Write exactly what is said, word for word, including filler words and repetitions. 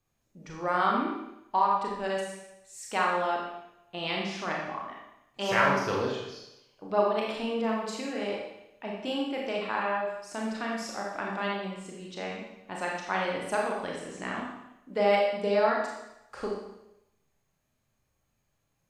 drum, octopus, scallop, and shrimp on it. And, sounds delicious. But when it came down to it, I think that they have, sometimes I'm finding in ceviche, as I've tried it at several places now, that they aren't cooked